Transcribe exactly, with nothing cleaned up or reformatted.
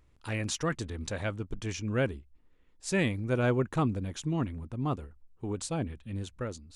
I instructed him to have the petition ready, saying that I would come the next morning with the mother, who would sign it in his presence.